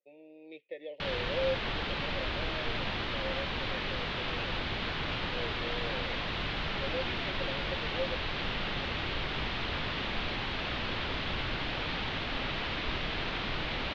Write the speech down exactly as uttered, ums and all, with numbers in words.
un misterio alrededor.